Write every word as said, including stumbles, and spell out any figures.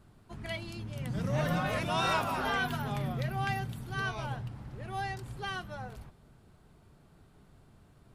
Україні! Героям слава! Героям слава! Героям слава!